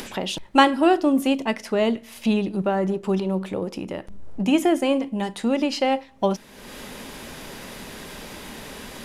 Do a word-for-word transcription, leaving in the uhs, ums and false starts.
sprechen. Man hört und sieht aktuell viel über die Polynucleotide. Diese sind natürliche aus